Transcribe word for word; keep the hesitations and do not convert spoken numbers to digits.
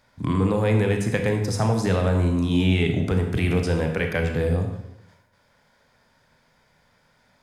mnoho iné veci, tak ani to samovzdelávanie nie je úplne prirodzené pre každého.